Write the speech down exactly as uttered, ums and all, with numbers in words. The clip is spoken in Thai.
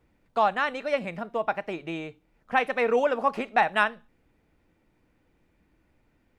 ก่อนหน้านี้ก็ยังเห็นทำตัวปกติดีใครจะไปรู้เลยว่าเขาคิดแบบนั้น